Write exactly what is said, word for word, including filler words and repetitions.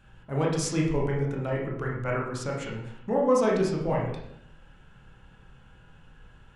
I went to sleep hoping that the night would bring better reception, nor was I disappointed.